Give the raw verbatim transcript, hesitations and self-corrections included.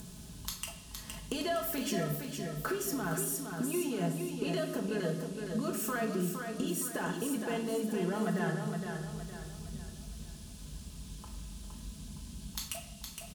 Eid al-Fitr, Christmas, New Year, Eid al-Kabir, Good Friday, Easter, Independence Day, Ramadan.